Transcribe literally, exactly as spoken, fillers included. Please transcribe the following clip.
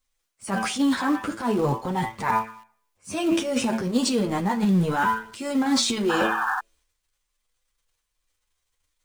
作品頒布会を行った。せんきゅうひゃくにじゅうななねんにはきゅうまんしゅうへ。